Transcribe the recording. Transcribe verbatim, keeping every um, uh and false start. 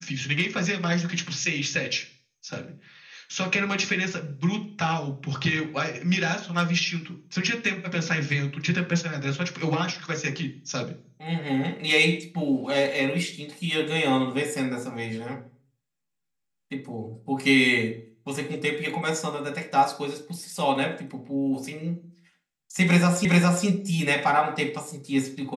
difícil. Ninguém fazia mais do que, tipo, seis, sete, sabe? Só que era uma diferença brutal, porque mirar se tornava instinto. Você não tinha tempo pra pensar em vento, não tinha tempo pra pensar em nada. Era só, tipo, eu acho que vai ser aqui, sabe? Uhum. E aí, tipo, é, era o instinto que ia ganhando, vencendo dessa vez, né? Tipo, porque você com o tempo ia começando a detectar as coisas por si só, né? Tipo, por, sem, sem, precisar, sem precisar sentir, né? Parar um tempo pra sentir esse tipo de